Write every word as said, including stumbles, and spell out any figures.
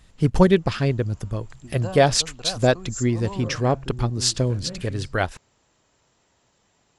He pointed behind him at the boat, and gasped to that degree that he dropped upon the stones to get his breath.